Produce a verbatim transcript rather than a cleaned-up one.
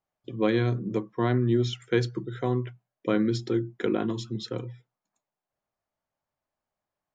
via the Prime News Facebook account by Mister Galanos himself.